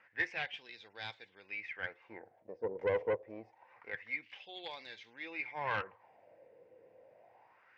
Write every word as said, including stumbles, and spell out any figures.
This actually is a rapid release right here. This little Velcro piece. If you pull on this really hard,